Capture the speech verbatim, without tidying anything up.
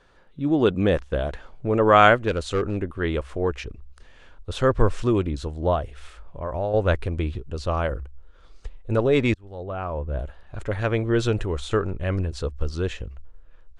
You will admit that, when arrived at a certain degree of fortune, the superfluities of life are all that can be desired, and the ladies will allow that, after having risen to a certain eminence of position,